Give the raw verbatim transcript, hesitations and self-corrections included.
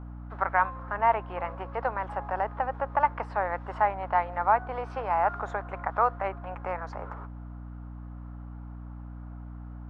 programm on ärikiirendid edumeelsetele ettevõtetele, kes soovivad disainida innovaatilisi ja jätkusuutlikke tooteid ning teenuseid.